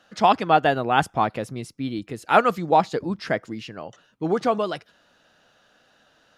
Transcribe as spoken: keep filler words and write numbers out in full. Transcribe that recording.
talking about that in the last podcast, me and Speedy, because I don't know if you watched the Utrecht regional, but we're talking about like